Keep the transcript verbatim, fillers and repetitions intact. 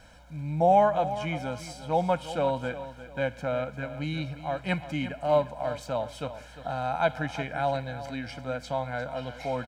More of Jesus, so much so that that uh, that we are emptied of ourselves. So uh, I appreciate Alan and his leadership of that song. I, I look forward